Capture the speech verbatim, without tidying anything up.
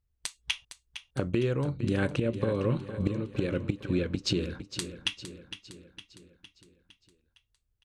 Abiro nyaki aboro bino pyera abic wi abicel.